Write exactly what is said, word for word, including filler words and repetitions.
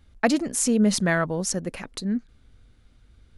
"I didn't see Miss Marrable," said the captain.